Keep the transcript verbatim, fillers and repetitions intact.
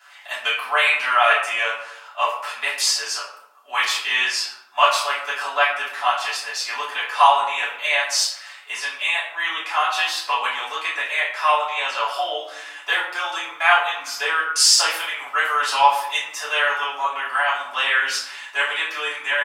and the grander idea of panipsism, which is much like the collective consciousness. You look at a colony of ants. Is an ant really conscious? But when you look at the ant colony as a whole, they're building mountains, they're siphoning rivers off into their little underground layers, they're manipulating their